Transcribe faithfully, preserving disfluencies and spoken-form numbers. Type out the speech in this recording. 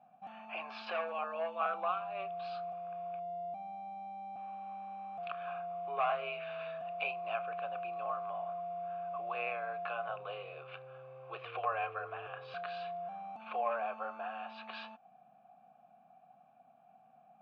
And so are all our lives. Life ain't never gonna be normal. We're gonna live with forever masks. Forever masks.